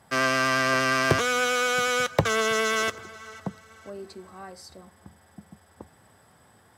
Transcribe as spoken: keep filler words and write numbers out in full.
Way too high still.